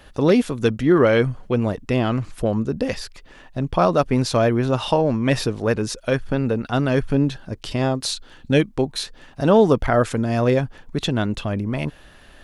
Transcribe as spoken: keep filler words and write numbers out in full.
The leaf of the bureau, when let down, formed the desk, and piled up inside was a whole mess of letters, opened and unopened, accounts, notebooks, and all the paraphernalia which an untidy man